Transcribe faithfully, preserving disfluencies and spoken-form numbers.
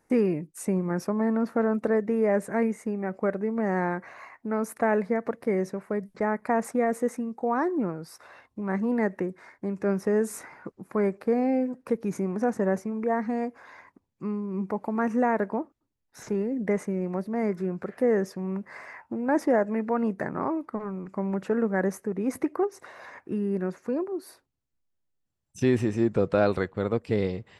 Sí, sí, más o menos fueron tres días. Ay, sí, me acuerdo y me da nostalgia porque eso fue ya casi hace cinco años. Imagínate. Entonces fue que, que quisimos hacer así un viaje mm, un poco más largo. Sí, decidimos Medellín porque es un- una ciudad muy bonita, ¿no? Con, con muchos lugares turísticos y nos fuimos. Sí, sí, sí, total. Recuerdo que